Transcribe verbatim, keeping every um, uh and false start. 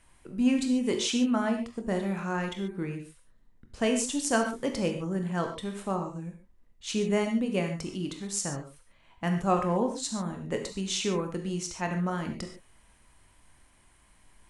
Beauty, that she might the better hide her grief, placed herself at the table and helped her father. She then began to eat herself, and thought all the time that to be sure the beast had a mind to